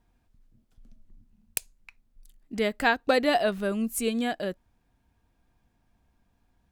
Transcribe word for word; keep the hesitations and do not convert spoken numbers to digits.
Ɖeka kpe ɖe eve ŋutie nye etɔ̃.